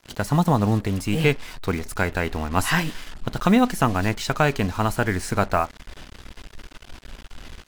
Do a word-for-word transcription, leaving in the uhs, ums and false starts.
きた様々な論点について取り扱いたいと思います。はい、また亀脇さんがね、記者会見で話される姿、